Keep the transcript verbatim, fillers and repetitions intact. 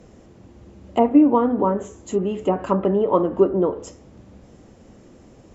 Everyone wants to leave their company on a good note.